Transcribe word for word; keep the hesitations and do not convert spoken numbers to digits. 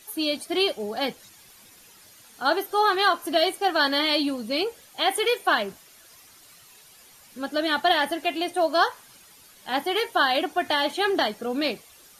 C H three O H. अब इसको हमें ऑक्सीडाइज करवाना है यूजिंग एसिडिफाइड, मतलब यहाँ पर एसिड कैटलिस्ट होगा एसिडिफाइड पोटेशियम डाइक्रोमेट।